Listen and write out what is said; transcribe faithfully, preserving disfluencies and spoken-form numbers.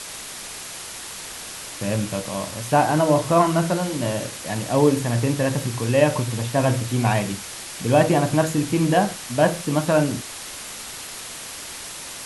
فهمتك. اه بس انا مؤخرا مثلا آه، يعني اول سنتين ثلاثه في الكليه كنت بشتغل في تيم عادي. دلوقتي انا في نفس التيم ده، بس مثلا